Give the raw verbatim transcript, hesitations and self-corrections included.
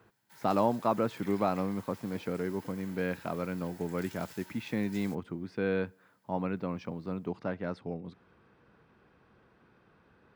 سلام. قبل از شروع برنامه می‌خواستیم اشاره بکنیم به خبر ناگواری که هفته پیش شنیدیم. اتوبوس حامل دانش آموزان دختر که از هرمز